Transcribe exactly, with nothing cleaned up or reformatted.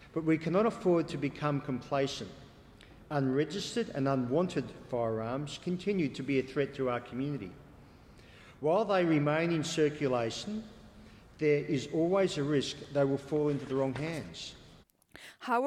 But we cannot afford to become complacent. Unregistered and unwanted firearms continue to be a threat to our community. While they remain in circulation, there is always a risk they will fall into the wrong hands. How